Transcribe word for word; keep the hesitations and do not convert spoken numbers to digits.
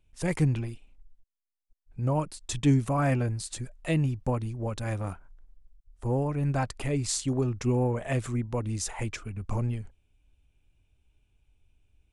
Secondly, not to do violence to anybody whatever, for in that case you will draw everybody's hatred upon you.